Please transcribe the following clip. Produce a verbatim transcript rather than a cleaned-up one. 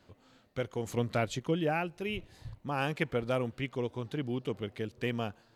per confrontarci con gli altri, ma anche per dare un piccolo contributo, perché il tema